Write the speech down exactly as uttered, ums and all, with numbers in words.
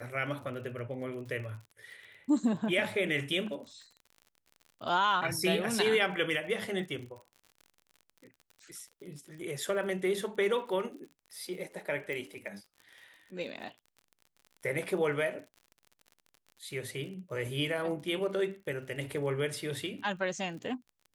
ramas cuando te propongo algún tema. Viaje en el tiempo. Ah, así, de así de amplio. Mira, viaje en el tiempo. Es, es, es solamente eso, pero con estas características. Dime, a ver. Tenés que volver, sí o sí. Podés ir a un tiempo, pero tenés que volver sí o sí. Al presente.